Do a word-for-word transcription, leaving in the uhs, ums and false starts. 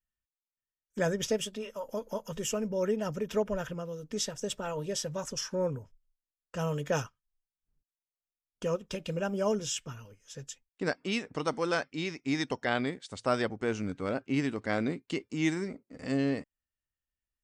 Δηλαδή πιστεύεις ότι, ο, ο, ότι η Sony μπορεί να βρει τρόπο να χρηματοδοτήσει αυτές τις παραγωγές σε βάθος χρόνου, κανονικά. Και, και, και μιλάμε για όλες τις παραγωγές, έτσι. Κοίτα, ήδη, πρώτα απ' όλα ήδη, ήδη το κάνει στα στάδια που παίζουν τώρα, ήδη το κάνει και ήδη ε,